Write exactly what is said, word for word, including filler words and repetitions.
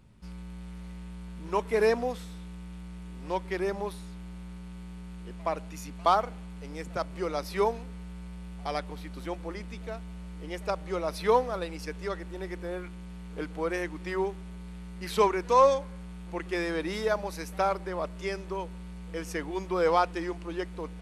No queremos, no queremos eh, participar en esta violación a la Constitución política, en esta violación a la iniciativa que tiene que tener el Poder Ejecutivo, y sobre todo porque deberíamos estar debatiendo el segundo debate de un proyecto